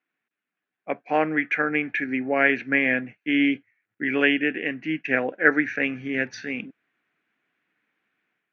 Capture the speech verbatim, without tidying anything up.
Upon returning to the wise man, he related in detail everything he had seen.